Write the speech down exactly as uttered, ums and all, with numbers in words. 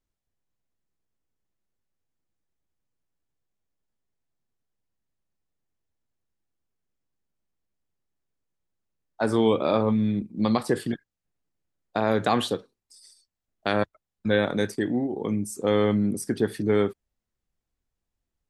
Also, ähm, man macht ja viele, äh, Darmstadt, äh, an der, an der T U und ähm, es gibt ja viele,